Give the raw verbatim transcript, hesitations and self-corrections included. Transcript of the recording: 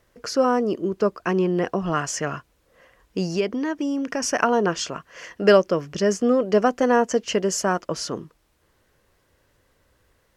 Sexuální útok ani neohlásila. Jedna výjimka se ale našla. Bylo to v březnu devatenáct set šedesát osm.